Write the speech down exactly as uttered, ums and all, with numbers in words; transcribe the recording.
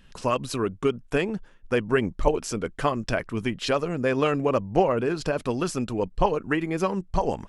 Clubs are a good thing. They bring poets into contact with each other, and they learn what a bore it is to have to listen to a poet reading his own poem.